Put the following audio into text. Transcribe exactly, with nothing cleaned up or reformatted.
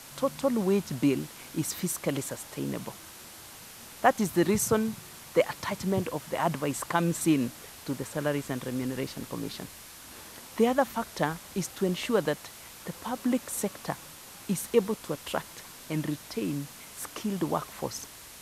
total wage bill is fiscally sustainable. That is the reason the attachment of the advice comes in to the Salaries and Remuneration Commission. The other factor is to ensure that the public sector is able to attract and retain skilled workforce